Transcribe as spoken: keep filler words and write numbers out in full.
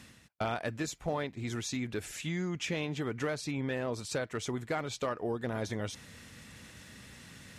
Uh, at this point, he's received a few change of address emails, et cetera, so we've got to start organizing our...